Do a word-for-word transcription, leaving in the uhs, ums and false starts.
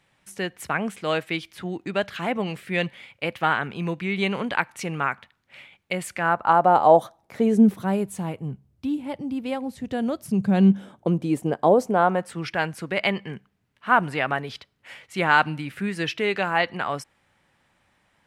zwangsläufig zu Übertreibungen führen, etwa am Immobilien- und Aktienmarkt. Es gab aber auch krisenfreie Zeiten. Die hätten die Währungshüter nutzen können, um diesen Ausnahmezustand zu beenden. Haben sie aber nicht. Sie haben die Füße stillgehalten aus